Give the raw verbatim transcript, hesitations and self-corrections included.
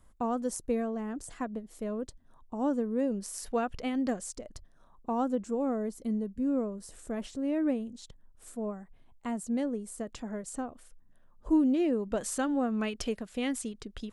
All the spare lamps had been filled, all the rooms swept and dusted, all the drawers in the bureaus freshly arranged, for, as Milly said to herself, who knew but someone might take a fancy to peep